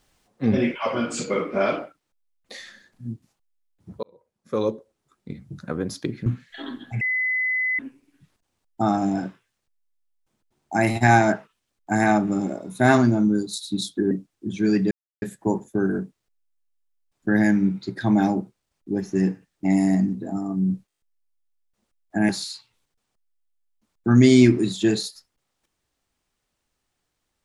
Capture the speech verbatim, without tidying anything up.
Mm. Any comments about that? Philip, I've been speaking. Uh, I have I have a family member that's two-spirit. It was really difficult for for him to come out with it, and um, and I, for me, it was just